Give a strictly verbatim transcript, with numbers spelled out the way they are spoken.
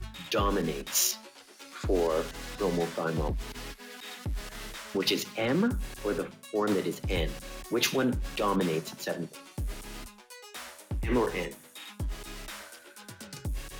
dominates for bromothymol, which is M, or the form that is N? Which one dominates at seven? M or N?